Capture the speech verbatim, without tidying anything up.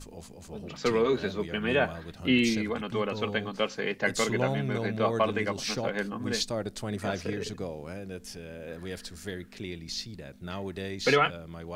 of, of a Russell Rowe es su primera y bueno, tuvo la suerte de encontrarse este actor que también ve de todas partes, capaz no sabes el nombre. We started twenty-five years ago, and that uh, we have to very clearly see that nowadays. Uh, my